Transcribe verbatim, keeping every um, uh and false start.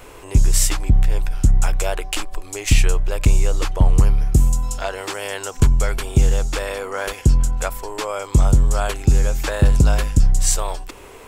Niggas see me pimpin', I gotta keep a mixture of black and yellow bone women. I done ran up a Birkin, yeah, that bad right. Got Ferrari, Maserati, live that fast life. Some